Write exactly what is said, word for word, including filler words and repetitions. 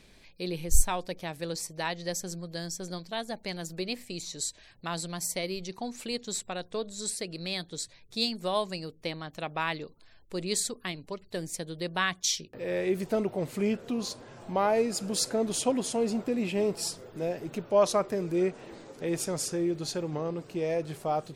Ele ressalta que a velocidade dessas mudanças não traz apenas benefícios, mas uma série de conflitos para todos os segmentos que envolvem o tema trabalho. Por isso, a importância do debate. É, evitando conflitos, mas buscando soluções inteligentes, né, e que possam atender a esse anseio do ser humano, que é, de fato,